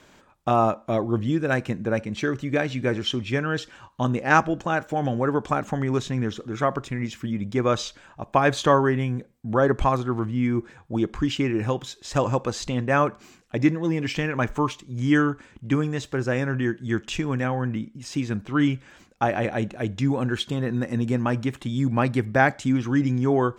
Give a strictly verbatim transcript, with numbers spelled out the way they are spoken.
uh, uh, review that I can that I can share with you guys. You guys are so generous on the Apple platform, on whatever platform you're listening. There's there's opportunities for you to give us a five-star rating, write a positive review. We appreciate it. It helps help us stand out. I didn't really understand it my first year doing this, but as I entered year, year two and now we're into season three, I I, I do understand it. And, and again, my gift to you, my gift back to you is reading your